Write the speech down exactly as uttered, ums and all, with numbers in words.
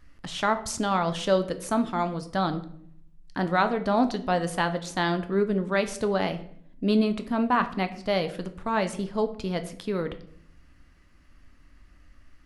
A sharp snarl showed that some harm was done, and rather daunted by the savage sound, Reuben raced away, meaning to come back next day for the prize he hoped he had secured.